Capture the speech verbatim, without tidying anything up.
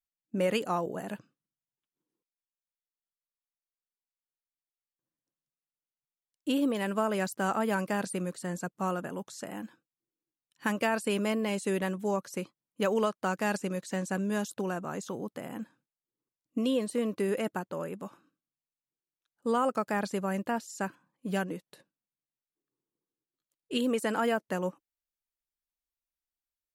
Meri Auer. Ihminen valjastaa ajan kärsimyksensä palvelukseen. Hän kärsii menneisyyden vuoksi ja ulottaa kärsimyksensä myös tulevaisuuteen. Niin syntyy epätoivo. Lalka kärsi vain tässä ja nyt. Ihmisen ajattelu